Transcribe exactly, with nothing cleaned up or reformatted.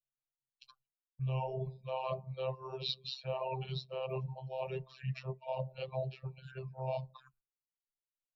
No, not never. Its sound is that of melodic future pop and alternative rock.